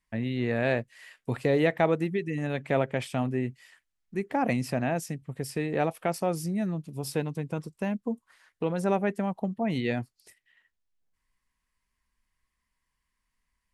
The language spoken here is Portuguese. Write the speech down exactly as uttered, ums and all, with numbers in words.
Aí é, porque aí acaba dividindo aquela questão de, de carência, né? Assim, porque se ela ficar sozinha, não- você não tem tanto tempo, pelo menos ela vai ter uma companhia.